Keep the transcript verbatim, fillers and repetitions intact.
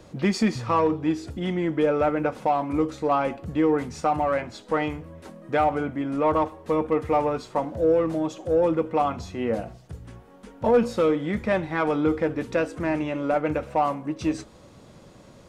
This is how this Emu Bay lavender farm looks like during summer and spring. There will be a lot of purple flowers from almost all the plants here. Also, you can have a look at the Tasmanian lavender farm, which is